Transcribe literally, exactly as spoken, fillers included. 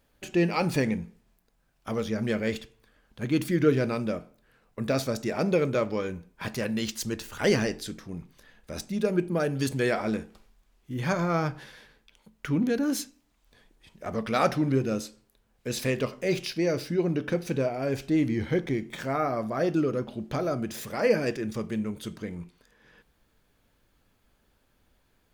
den Anfängen. Aber Sie haben ja recht, da geht viel durcheinander. Und das, was die anderen da wollen, hat ja nichts mit Freiheit zu tun. Was die damit meinen, wissen wir ja alle. Ja, tun wir das? Aber klar tun wir das. Es fällt doch echt schwer, führende Köpfe der AfD wie Höcke, Krah, Weidel oder Kruppalla mit Freiheit in Verbindung zu bringen.